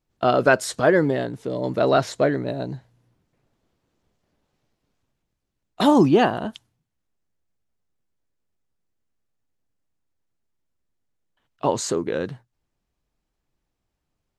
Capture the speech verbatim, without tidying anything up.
Uh, that Spider-Man film, that last Spider-Man. Oh yeah. Oh, so good.